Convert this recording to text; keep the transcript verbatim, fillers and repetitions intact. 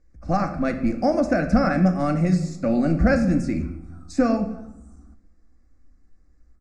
Clock might be almost out of time on his stolen presidency. So